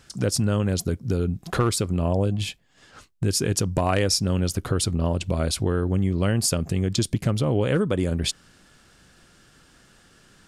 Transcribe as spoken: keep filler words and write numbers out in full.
that's known as the, the curse of knowledge. It's, it's a bias known as the curse of knowledge bias, where when you learn something, it just becomes, oh, well, everybody understands.